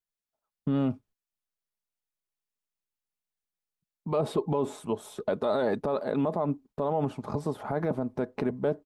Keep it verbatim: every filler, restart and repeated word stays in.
امم بس بص بص ط- ط- المطعم طالما مش متخصص في حاجة، فانت الكريبات